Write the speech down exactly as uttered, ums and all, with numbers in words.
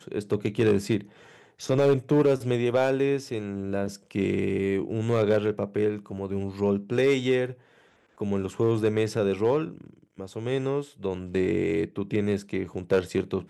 ¿Esto qué quiere decir? Son aventuras medievales en las que uno agarra el papel como de un role player, como en los juegos de mesa de rol, más o menos, donde tú tienes que juntar ciertos